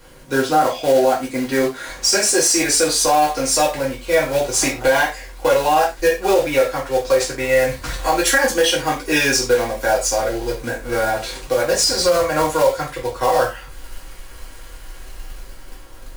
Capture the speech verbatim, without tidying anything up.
there's not a whole lot you can do. Since this seat is so soft and supple and you can roll the seat back quite a lot, it will be a comfortable place to be in. Um, the transmission hump is a bit on the fat side, I will admit that, but this is um, an overall comfortable car.